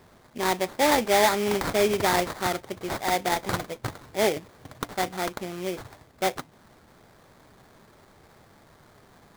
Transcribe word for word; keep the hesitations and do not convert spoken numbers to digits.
Now the third day, I'm going to show you guys how to put this ad back in the, oh, that's how you can read. But